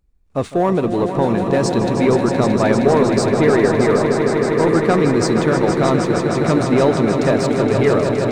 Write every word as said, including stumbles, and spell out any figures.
A formidable opponent destined to be overcome by a morally superior hero. Overcoming this internal conflict becomes the ultimate test for the hero.